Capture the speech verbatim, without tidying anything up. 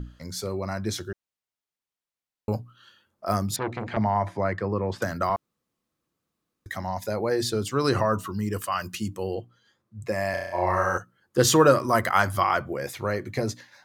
And so when I disagree, um, so it can come off like a little standoff, come off that way. So it's really hard for me to find people that are that sort of like I vibe with, right? Because